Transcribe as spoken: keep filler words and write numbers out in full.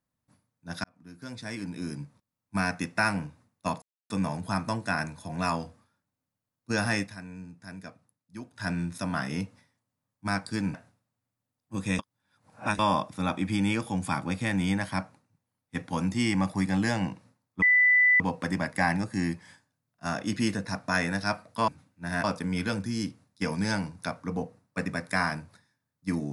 นะครับหรือเครื่องใช้อื่นๆมาติดตั้งตอบสนองความต้องการของเราเพื่อให้ทันทันกับยุคทันสมัยมากขึ้นโอเคก็สำหรับ อี พี นี้ก็คงฝากไว้แค่นี้นะครับเหตุผลที่มาคุยกันเรื่องระบบปฏิบัติการก็คืออ่า อี พี ถัดไปนะครับก็นะฮะก็จะมีเรื่องที่เกี่ยวเนื่องกับระบบปฏิบัติการอยู่